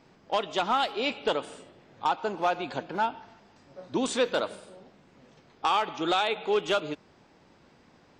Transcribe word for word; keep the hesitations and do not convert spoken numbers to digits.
और जहां एक तरफ आतंकवादी घटना, दूसरे तरफ आठ जुलाई को जब